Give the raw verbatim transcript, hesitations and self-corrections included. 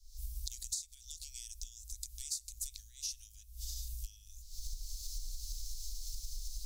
You can see by looking at it, though, that the basic configuration of it